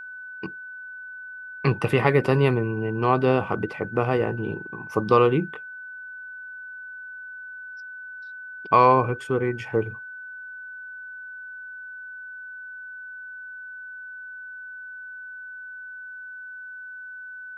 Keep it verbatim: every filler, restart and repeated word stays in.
انت في حاجة تانية من النوع ده حب- بتحبها يعني مفضلة ليك؟ اه، هيكسو ريدج حلو.